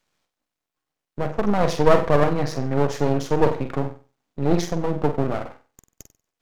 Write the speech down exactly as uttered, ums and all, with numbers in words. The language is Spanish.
La forma de llevar Cabañas el negocio del zoológico le hizo muy popular.